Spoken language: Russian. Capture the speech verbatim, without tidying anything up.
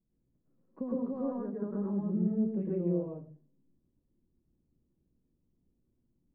Какая тормознутая!